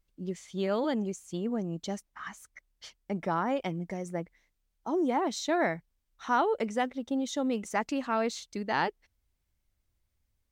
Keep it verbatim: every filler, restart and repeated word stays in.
you feel and you see when you just ask a guy and the guy's like, oh yeah, sure. How exactly? Can you show me exactly how I should do that?